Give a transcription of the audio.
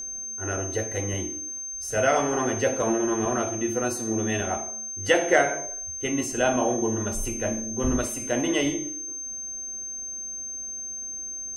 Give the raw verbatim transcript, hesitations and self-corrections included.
anaro jakka nyai salaga mono nga jakka mono nga ona to difference mu mena jakka ken islam ma gonno mastikan gonno mastikan nyai